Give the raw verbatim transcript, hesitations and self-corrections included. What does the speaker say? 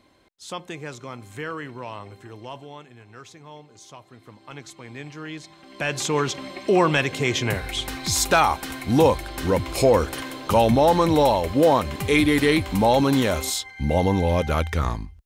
Something has gone very wrong if your loved one in a nursing home is suffering from unexplained injuries, bed sores, or medication errors. Stop, look, report. Call Malman Law, one eight eight eight, Malman Yes, Malman Law dot com.